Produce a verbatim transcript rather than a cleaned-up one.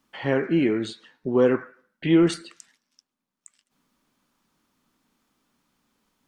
Her ears were pierced.